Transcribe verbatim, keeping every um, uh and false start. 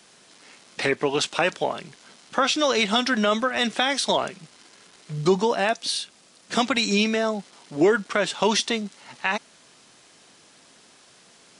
Paperless pipeline, personal eight hundred number and fax line, Google Apps, company email, WordPress hosting,